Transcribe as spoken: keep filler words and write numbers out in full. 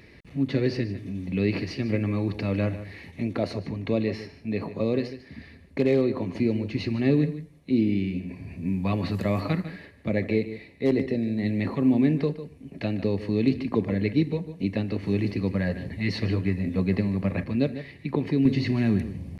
Muchas veces, lo dije siempre, no me gusta hablar en casos puntuales de jugadores. Creo y confío muchísimo en Edwin y vamos a trabajar para que él esté en el mejor momento, tanto futbolístico para el equipo y tanto futbolístico para él. Eso es lo que, lo que tengo que responder y confío muchísimo en Edwin.